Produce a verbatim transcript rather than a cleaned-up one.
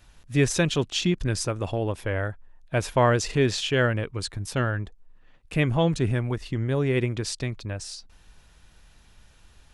The essential cheapness of the whole affair, as far as his share in it was concerned, came home to him with humiliating distinctness.